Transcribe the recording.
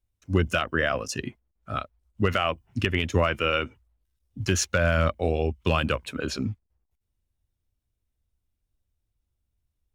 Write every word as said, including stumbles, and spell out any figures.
with that reality uh, without giving into either despair or blind optimism.